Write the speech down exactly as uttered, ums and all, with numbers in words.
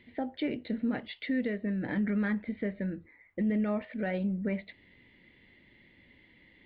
subject of much tourism and romanticism in the North Rhine-Westphalia.